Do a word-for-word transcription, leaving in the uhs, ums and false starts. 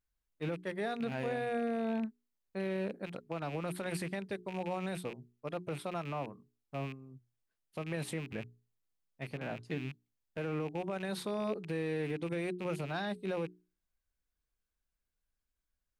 Y los que quedan Ah, ya. después, eh, el re- bueno, algunos son exigentes como con eso, otras personas no, son, son bien simples en general. Sí, Pero lo ocupan eso de que tú crees tu personaje y la